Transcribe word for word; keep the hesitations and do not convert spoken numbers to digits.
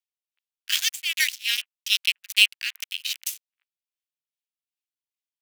Alexander's young deacon was named Athanasius.